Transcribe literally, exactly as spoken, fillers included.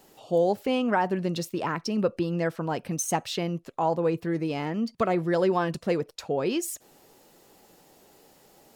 whole thing rather than just the acting, but being there from like conception th- all the way through the end. But I really wanted to play with toys.